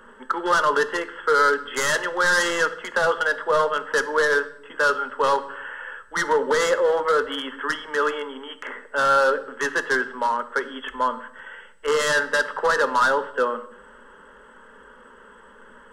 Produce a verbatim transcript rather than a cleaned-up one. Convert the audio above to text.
Google Analytics for January of two thousand twelve and February of two thousand twelve, we were way over the three million unique uh, visitors mark for each month, and that's quite a milestone.